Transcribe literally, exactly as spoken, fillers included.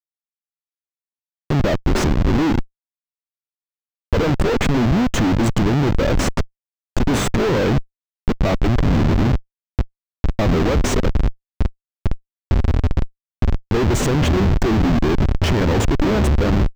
And that was in belief. But unfortunately, YouTube is doing their best to destroy the popping community on their website. They've essentially deleted channels that want them